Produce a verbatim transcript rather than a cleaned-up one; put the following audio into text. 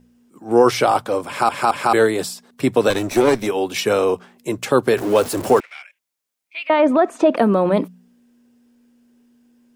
Rorschach of how, how, how various people that enjoyed the old show interpret what's important about it. Hey guys, let's take a moment